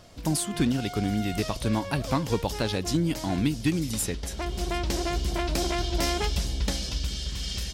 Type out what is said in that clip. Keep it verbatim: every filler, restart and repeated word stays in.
Pour soutenir l'économie des départements alpins, reportage à Digne en mai deux mille dix-sept.